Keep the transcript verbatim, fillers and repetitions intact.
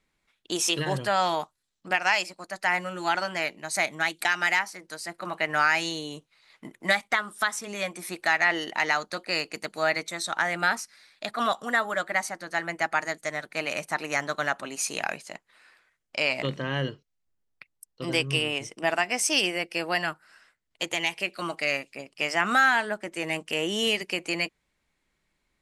Y si Claro. justo, ¿verdad? Y si justo estás en un lugar donde, no sé, no hay cámaras, entonces como que no hay, no es tan fácil identificar al, al auto que, que te puede haber hecho eso. Además, es como una burocracia totalmente aparte de tener que le- estar lidiando con la policía, ¿viste? Em, Total, de que, totalmente. ¿verdad que sí? De que, bueno, eh, tenés que como que, que, que llamarlos, que tienen que ir, que tienen